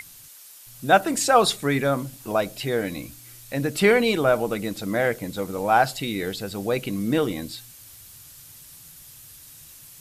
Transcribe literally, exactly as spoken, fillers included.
Nothing sells freedom like tyranny, and the tyranny leveled against Americans over the last two years has awakened millions